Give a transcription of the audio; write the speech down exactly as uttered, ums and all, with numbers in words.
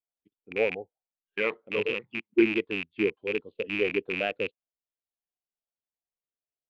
The normal. Yep. I mean, you you can get to the geopolitical stuff, you gonna get to macro